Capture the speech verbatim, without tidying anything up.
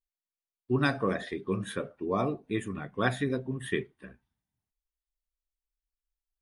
Una classe conceptual és una classe de conceptes.